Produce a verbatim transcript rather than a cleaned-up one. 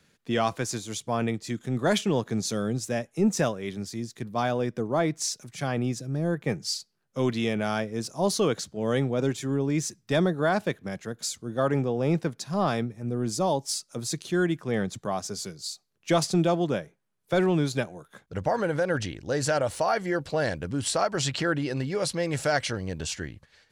The office is responding to congressional concerns that intel agencies could violate the rights of Chinese Americans. O D N I is also exploring whether to release demographic metrics regarding the length of time and the results of security clearance processes. Justin Doubleday, Federal News Network. The Department of Energy lays out a five-year plan to boost cybersecurity in the U S manufacturing industry.